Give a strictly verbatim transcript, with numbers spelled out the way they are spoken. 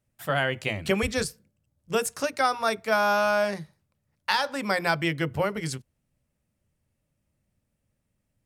for Harry Kane. Can we just let's click on like uh, Adley might not be a good point because